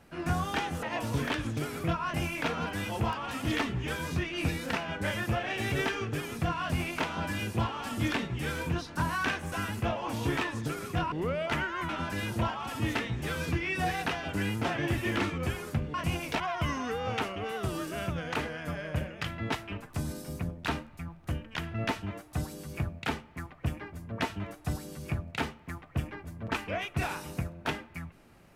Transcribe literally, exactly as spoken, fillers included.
Thank God.